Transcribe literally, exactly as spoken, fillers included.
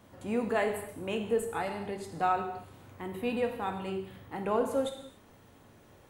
You guys make this iron rich dal and feed your family, and also